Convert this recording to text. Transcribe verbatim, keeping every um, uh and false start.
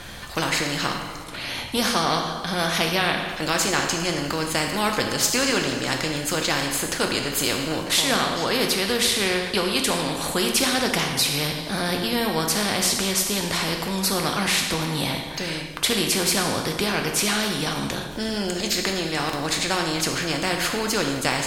胡老师你好。你好，呃，海燕儿，很高兴啊，今天能够在墨尔本的 studio 里面跟您做这样一次特别的节目。是啊，我也觉得是有一种回家的感觉，呃，因为我在 S B S 电台工作了二十多年，对，这里就像我的第二个家一样的。嗯，一直跟您聊，我只知道您九十年代初就已经在